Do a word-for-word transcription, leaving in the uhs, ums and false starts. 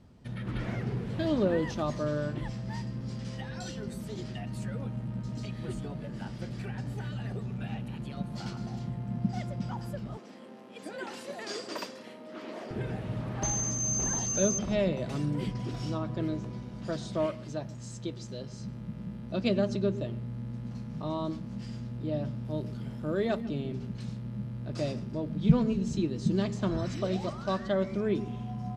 Hello, Chopper. Now you've seen the truth. It was your beloved grandfather who murdered your father. That's impossible. It's not true. Okay, I'm not gonna press start because that skips this. Okay, that's a good thing. Um, yeah, well, hurry up, game. Okay, well, you don't need to see this. So next time, let's play Clock Tower three.